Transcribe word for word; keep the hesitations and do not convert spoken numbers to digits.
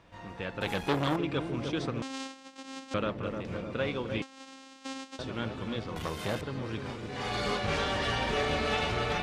Un teatre que té una única funció setmanal per pretén entrar i gaudir, impressionant com és el del teatre musical.